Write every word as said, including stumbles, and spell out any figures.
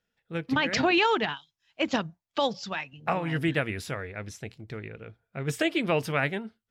Looked My great. Toyota. It's a Volkswagen. Oh, your V W. Sorry. I was thinking Toyota. I was thinking Volkswagen.